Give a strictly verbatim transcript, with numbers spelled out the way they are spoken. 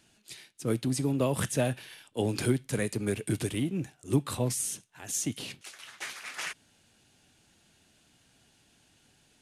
zweitausendachtzehn. Und heute reden wir über ihn, Lukas Hässig.